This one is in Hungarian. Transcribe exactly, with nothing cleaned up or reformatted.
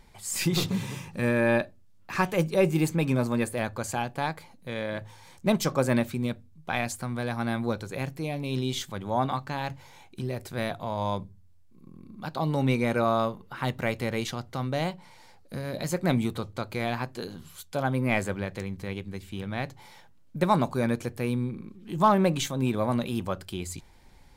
Ez is. Hát egy, egyrészt megint az van, hogy ezt elkaszálták. Nem csak az en ef i-nél pályáztam vele, hanem volt az er té el-nél is, vagy van akár, illetve a, hát annó még erre a Hypewriter-re is adtam be. Ezek nem jutottak el, hát talán még nehezebb lehet elindítani egyébként egy filmet, de vannak olyan ötleteim, valami meg is van írva, van a évad kész.